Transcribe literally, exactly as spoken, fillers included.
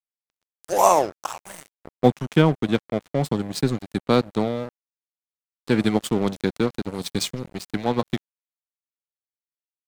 Wow. En tout cas, on peut dire qu'en France, en deux mille seize, on n'était pas dans... Il y avait des morceaux revendicateurs, il y avait des revendications, mais c'était moins marqué.